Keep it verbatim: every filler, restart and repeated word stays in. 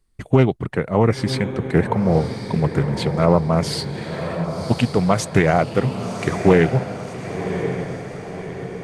el juego, porque ahora sí siento que es como, como te mencionaba, más, un poquito más teatro que juego.